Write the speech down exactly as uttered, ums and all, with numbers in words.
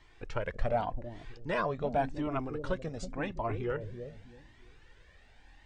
I try to cut out. Now we go back through and I'm going to click in this gray bar here.